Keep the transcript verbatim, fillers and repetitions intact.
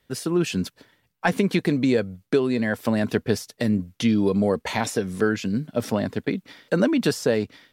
the solutions. I think you can be a billionaire philanthropist and do a more passive version of philanthropy. And let me just say,